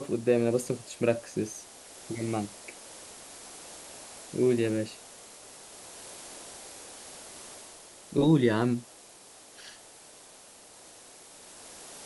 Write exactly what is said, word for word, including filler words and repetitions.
قدامي انا بس ما كنتش مركز لسه. جمعت. قول يا باشا. قول يا عم.